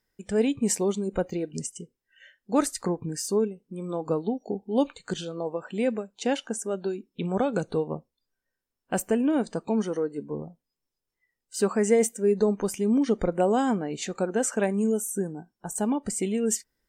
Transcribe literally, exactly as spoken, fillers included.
и творить несложные потребности. Горсть крупной соли, немного луку, ломтик ржаного хлеба, чашка с водой, и мура готова. Остальное в таком же роде было. Все хозяйство и дом после мужа продала она еще когда схоронила сына, а сама поселилась